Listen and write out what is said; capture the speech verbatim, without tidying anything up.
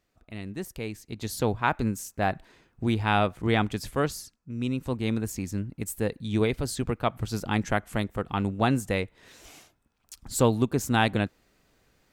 And in this case, it just so happens that we have Real Madrid's first meaningful game of the season. It's the UEFA Super Cup versus Eintracht Frankfurt on Wednesday. So Lucas and I are going to